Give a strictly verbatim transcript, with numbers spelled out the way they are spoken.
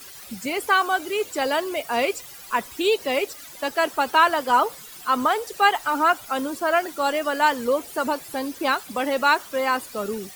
जे सामग्री चलन में अछि आ ठीक अछि तकर पता लगाउ आ मंच पर अहाँक अनुसरण करय वला लोक सभक संख्या बढ़ेबाक प्रयास करू।